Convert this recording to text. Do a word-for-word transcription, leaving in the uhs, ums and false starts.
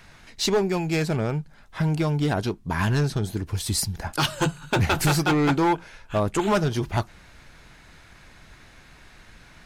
시범 경기에서는 한 경기에 아주 많은 선수들을 볼 수 있습니다. 네, 투수들도 어, 조금만 던지고 박